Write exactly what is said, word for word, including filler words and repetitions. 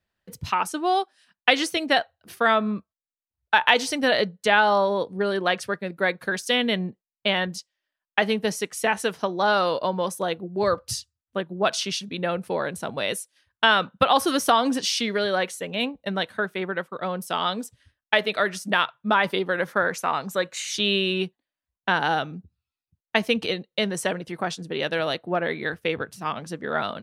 it's possible. I just think that from, I just think that Adele really likes working with Greg Kurstin, and and I think the success of Hello almost like warped like what she should be known for in some ways. Um, but also the songs that she really likes singing and like her favorite of her own songs, I think are just not my favorite of her songs. Like she, um, I think in, in the seventy-three questions video, they're like, what are your favorite songs of your own?